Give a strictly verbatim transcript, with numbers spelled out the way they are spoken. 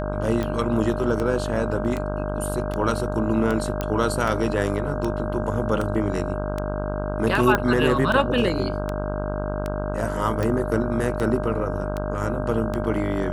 भाई, और मुझे तो लग रहा है शायद अभी उससे थोड़ा सा कुल्लू मनाली से थोड़ा सा आगे जाएंगे ना दो तीन, तो वहाँ बर्फ भी मिलेगी। मैं क्या बात कर रहे हो, बर्फ मिलेगी? हाँ भाई, मैं कल मैं कल ही पढ़ रहा था, वहाँ ना बर्फ भी पड़ी हुई है।